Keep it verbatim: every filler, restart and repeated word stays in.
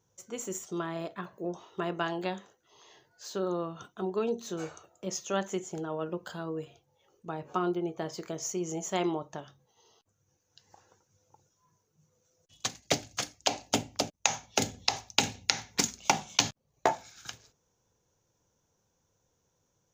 This is my akwu, my banga. So I'm going to extract it in our local way by pounding it. As you can see, it's inside mortar.